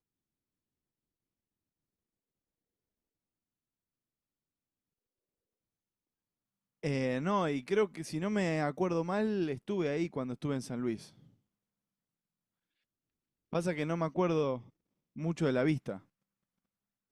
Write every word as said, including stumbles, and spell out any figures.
Eh, no, y creo que si no me acuerdo mal, estuve ahí cuando estuve en San Luis. Pasa que no me acuerdo mucho de la vista.